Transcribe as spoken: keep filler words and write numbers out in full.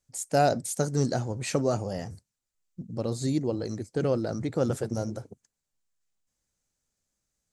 بتست... بتستخدم القهوة، بيشربوا قهوة يعني. برازيل ولا انجلترا ولا امريكا ولا فنلندا؟